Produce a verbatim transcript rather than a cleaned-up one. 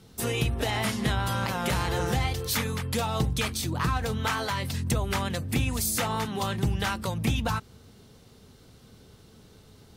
Sleep at night. I gotta let you go, get you out of my life. Don't wanna be with someone who not gonna be by